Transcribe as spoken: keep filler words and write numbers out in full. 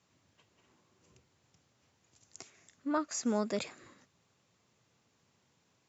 макс модарь